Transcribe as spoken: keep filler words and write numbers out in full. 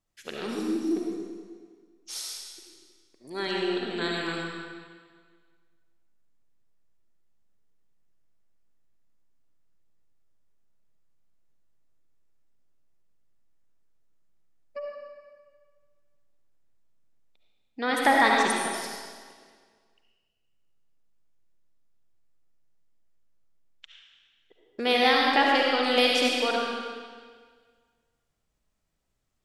Ay, no, no, no. No está tan chistoso. Me da un café con leche por